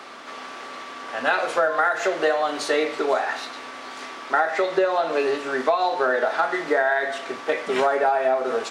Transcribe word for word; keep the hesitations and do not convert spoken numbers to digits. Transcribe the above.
And that was where Marshal Dillon saved the West. Marshal Dillon, with his revolver at a hundred yards, could pick the right eye out of his